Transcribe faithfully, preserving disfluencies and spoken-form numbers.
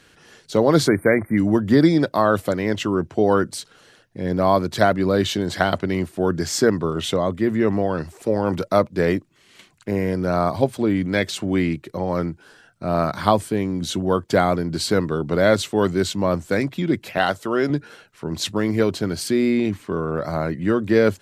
So I want to say thank you. We're getting our financial reports and all the tabulation is happening for December. So I'll give you a more informed update and uh, hopefully next week on uh, how things worked out in December. But as for this month, thank you to Catherine from Spring Hill, Tennessee for uh, your gift.